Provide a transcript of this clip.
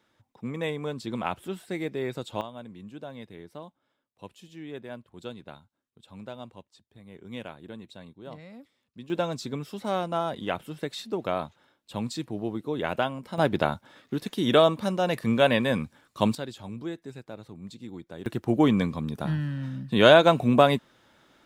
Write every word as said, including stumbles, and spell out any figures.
국민의힘은 지금 압수수색에 대해서 저항하는 민주당에 대해서 법치주의에 대한 도전이다. 정당한 법 집행에 응해라 이런 입장이고요. 네. 민주당은 지금 수사나 이 압수수색 시도가 정치 보복이고 야당 탄압이다. 그리고 특히 이런 판단의 근간에는 검찰이 정부의 뜻에 따라서 움직이고 있다. 이렇게 보고 있는 겁니다. 음. 여야 간 공방이